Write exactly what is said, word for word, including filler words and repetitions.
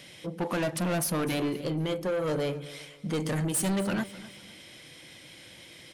un poco la charla sobre el, el método de, de transmisión de conocimiento.